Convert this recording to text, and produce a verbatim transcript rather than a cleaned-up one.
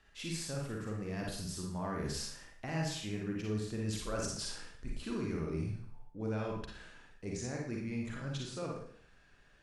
She suffered from the absence of Marius, as she had rejoiced in his presence, peculiarly without exactly being conscious of it.